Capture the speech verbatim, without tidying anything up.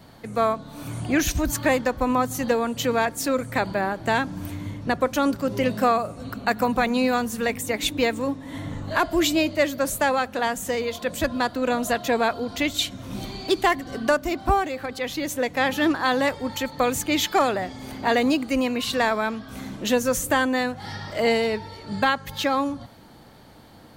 Bo już w Łódzkiej do pomocy dołączyła córka Beata, na początku tylko akompaniując w lekcjach śpiewu, a później też dostała klasę, jeszcze przed maturą zaczęła uczyć i tak do tej pory, chociaż jest lekarzem, ale uczy w polskiej szkole. Ale nigdy nie myślałam, że zostanę y, babcią.